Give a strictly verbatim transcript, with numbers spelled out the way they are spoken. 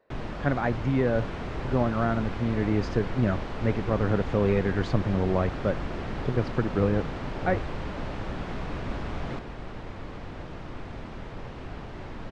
kind of idea going around in the community is to, you know, make it Brotherhood affiliated or something of the like, but I think that's pretty brilliant. I